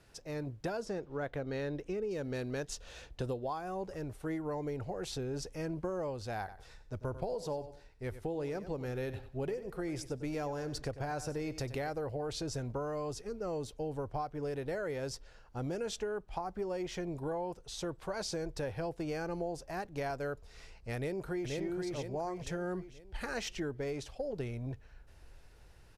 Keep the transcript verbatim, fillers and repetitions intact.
and doesn't recommend any amendments to the Wild and Free Roaming Horses and Burros Act. The proposal, if fully implemented, would increase the B L M's capacity to gather horses and burros in those overpopulated areas, administer population growth suppressant to healthy animals at gather, and increase use of long-term pasture-based holding